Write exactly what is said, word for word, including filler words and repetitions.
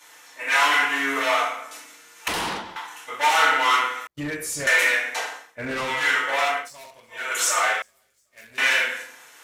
And now I'm going to do uh, the bottom one, get it set, and then I'll do the bottom and top on the other side. And then